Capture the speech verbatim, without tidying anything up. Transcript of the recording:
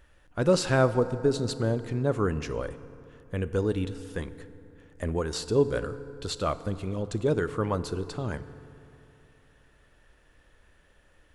I thus have what the businessman can never enjoy, an ability to think, and what is still better, to stop thinking altogether for months at a time.